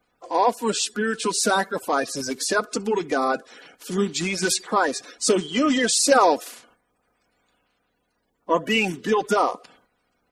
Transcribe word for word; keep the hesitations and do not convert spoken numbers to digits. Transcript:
offer spiritual sacrifices acceptable to God through Jesus Christ. So you yourself are being built up